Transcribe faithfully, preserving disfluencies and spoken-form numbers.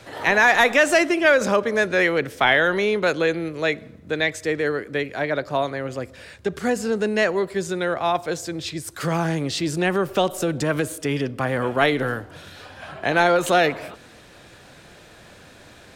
And I, I guess I think I was hoping that they would fire me, but then, like, the next day, they were, they I got a call, and they was like, the president of the network is in her office, and she's crying. She's never felt so devastated by a writer. And I was like...